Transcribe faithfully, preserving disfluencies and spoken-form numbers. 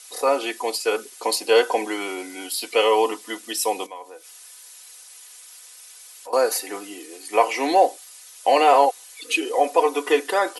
Ça, j'ai considéré, considéré comme le, le super-héros le plus puissant de Marvel. Ouais, c'est logique, largement. On a, on, tu- on parle de quelqu'un